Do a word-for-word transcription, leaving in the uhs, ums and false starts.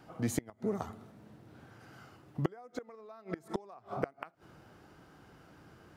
di Singapura. Beliau cemerlang di sekolah dan